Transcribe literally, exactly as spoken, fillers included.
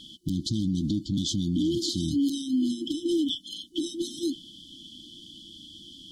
Obtain the decommissioning notice.